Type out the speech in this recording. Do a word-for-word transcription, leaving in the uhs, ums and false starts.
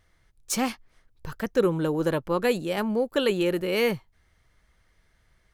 ச்சே, பக்கத்து ரூம்ல ஊதுற புகை என் மூக்குல ஏறுதே.